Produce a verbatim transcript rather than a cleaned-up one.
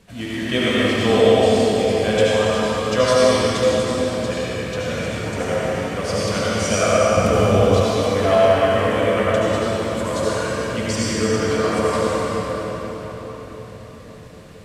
You've given us goals, these benchmarks, adjusting the tools, which I think you know, sometimes we set up goals, so we have you know, like tools, you can see the